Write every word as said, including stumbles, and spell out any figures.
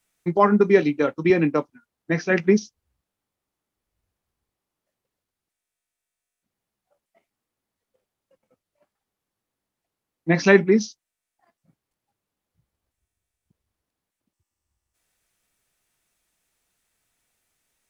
important to be a leader, to be an entrepreneur. Next slide, please. Next slide, please.